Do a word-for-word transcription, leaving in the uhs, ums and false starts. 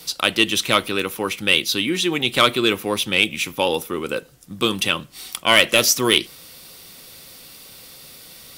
I did just calculate a forced mate. So usually when you calculate a forced mate, you should follow through with it. Boomtown. All right, that's three.